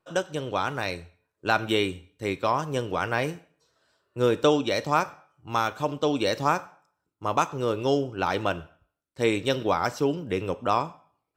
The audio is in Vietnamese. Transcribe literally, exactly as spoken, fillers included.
đất nhân quả này, làm gì thì có nhân quả nấy. Người tu giải thoát mà không tu giải thoát, mà bắt người ngu lại mình, thì nhân quả xuống địa ngục đó.